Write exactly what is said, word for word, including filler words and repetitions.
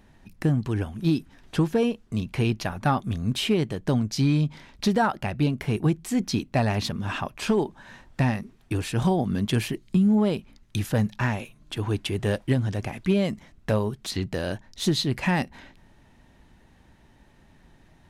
更不容易，除非你可以找到明确的动机，知道改变可以为自己带来什么好处。但有时候我们就是因为一份爱，就会觉得任何的改变都值得试试看。